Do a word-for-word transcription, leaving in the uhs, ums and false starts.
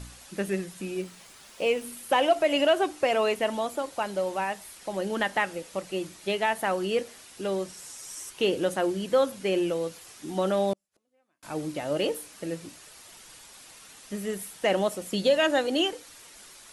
Entonces sí, es algo peligroso, pero es hermoso cuando vas como en una tarde, porque llegas a oír los, ¿qué? Los aullidos de los monos aulladores. se les- Entonces es hermoso. Si llegas a venir,